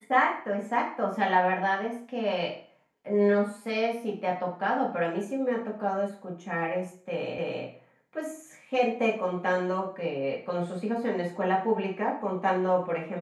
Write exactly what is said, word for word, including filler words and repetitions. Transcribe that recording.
Exacto, exacto. O sea, la verdad es que no sé si te ha tocado, pero a mí sí me ha tocado escuchar, este, pues, gente contando que con sus hijos en la escuela pública, contando, por ejemplo,